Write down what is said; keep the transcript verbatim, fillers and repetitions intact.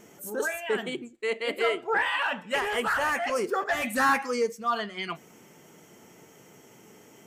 It's brand. It's a brand. Yeah, it's exactly. Exactly. It's not an animal.